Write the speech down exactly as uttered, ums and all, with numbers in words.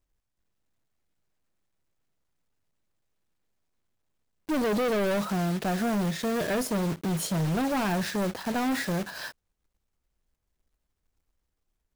对的，对的，我很感受很深，而且以前的话是他当时